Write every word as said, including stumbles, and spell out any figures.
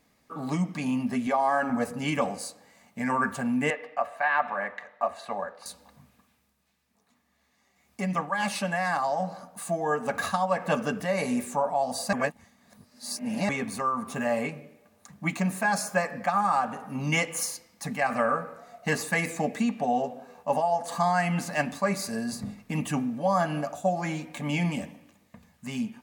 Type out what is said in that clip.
looping the yarn with needles in order to knit a fabric of sorts. In the rationale for the collect of the day for all saints we observe today, we confess that God knits together his faithful people of all times and places into one holy communion, the